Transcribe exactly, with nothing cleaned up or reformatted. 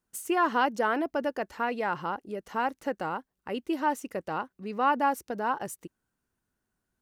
अस्याः जानपदकथायाः यथार्थता, ऐतिहासिकता विवादास्पदा अस्ति।